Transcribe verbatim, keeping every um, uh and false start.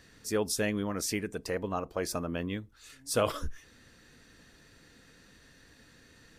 It's the old saying, we want a seat at the table, not a place on the menu. So